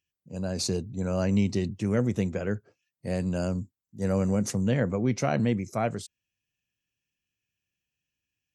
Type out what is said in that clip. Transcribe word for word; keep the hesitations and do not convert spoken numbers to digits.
And I said, you know, I need to do everything better. And, um, you know, and went from there. But we tried maybe five or six